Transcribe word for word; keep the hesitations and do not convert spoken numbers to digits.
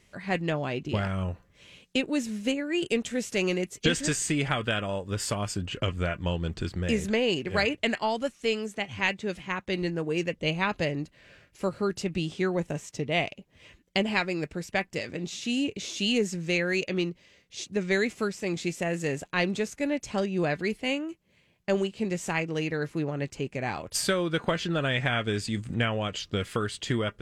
had no idea. Wow. It was very interesting, and it's just inter- to see how that all the sausage of that moment is made. Is made, yeah. Right? And all the things that had to have happened in the way that they happened for her to be here with us today and having the perspective. And she she is very, I mean, she, the very first thing she says is, I'm just going to tell you everything, and we can decide later if we want to take it out. So the question that I have is, you've now watched the first two episodes.